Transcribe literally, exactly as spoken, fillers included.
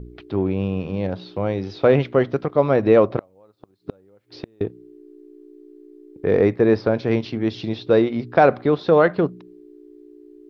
Tu em, em ações. Isso aí a gente pode até trocar uma ideia outra hora sobre isso daí. Eu acho que você- é é interessante a gente investir nisso daí. E, cara, porque o celular que eu